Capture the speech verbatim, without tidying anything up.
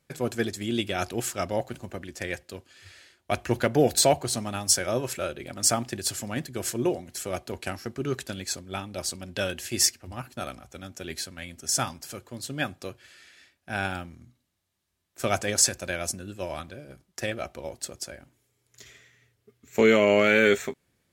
varit väldigt villiga att offra bakåtkompatibilitet och, och att plocka bort saker som man anser överflödiga. Men samtidigt så får man inte gå för långt, för att då kanske produkten liksom landar som en död fisk på marknaden. Att den inte liksom är intressant för konsumenter um, för att ersätta deras nuvarande tv-apparat så att säga. Får jag,